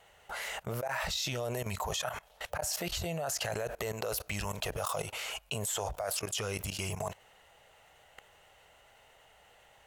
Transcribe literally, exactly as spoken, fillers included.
وحشیانه میکشم. پس فکر اینو از کلت بنداز بیرون که بخوای این صحبت رو جای دیگه ایمون.